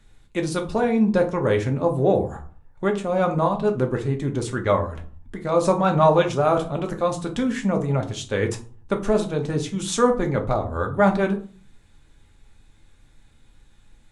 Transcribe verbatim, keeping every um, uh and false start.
It is a plain declaration of war, which I am not at liberty to disregard, because of my knowledge that, under the Constitution of the United States, the President is usurping a power granted